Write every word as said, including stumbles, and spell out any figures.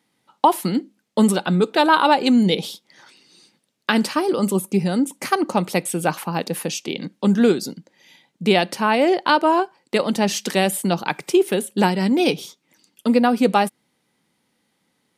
offen, unsere Amygdala aber eben nicht. Ein Teil unseres Gehirns kann komplexe Sachverhalte verstehen und lösen. Der Teil aber, der unter Stress noch aktiv ist, leider nicht. Und genau hier beißt